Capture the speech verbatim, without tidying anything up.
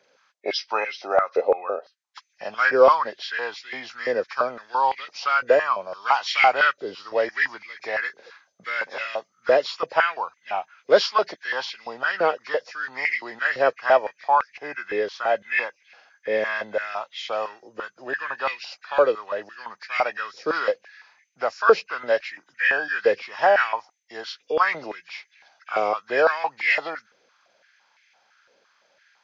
It spreads throughout the whole earth. And later on it says these men have turned the world upside down, or right side up is the way we would look at it. But uh, that's the power. Now, let's look at this, and we may not get through many. We may have to have a part two to this, I admit. And uh, so, but we're going to go part of the way. We're going to try to go through it. The first one that you, barrier that you have is language. Uh, they're all gathered